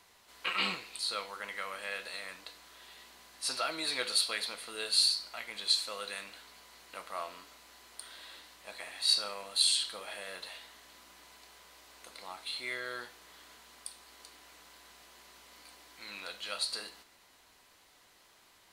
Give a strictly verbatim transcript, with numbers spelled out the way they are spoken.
So we're going to go ahead and, since I'm using a displacement for this, I can just fill it in, no problem. Okay, so let's just go ahead, the block here, and adjust it.